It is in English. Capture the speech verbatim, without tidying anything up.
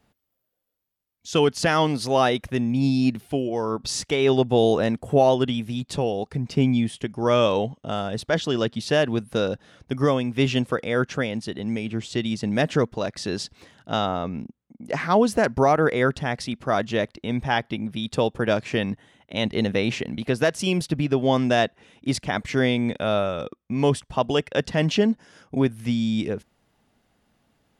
So it sounds like the need for scalable and quality V TOL continues to grow, uh, especially, like you said, with the, the growing vision for air transit in major cities and metroplexes. Um, how is that broader air taxi project impacting V TOL production and innovation? Because that seems to be the one that is capturing uh, most public attention with the... Uh,